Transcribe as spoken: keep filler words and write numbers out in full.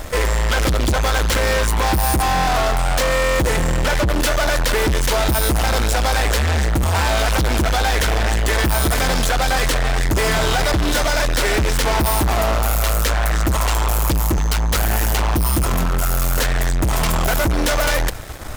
Like them jump like baseball. Like them jump like baseball. I like them jump like. I like them jump like. Yeah, I like them jump like. Yeah, I like them jump like baseball. Like them jump like.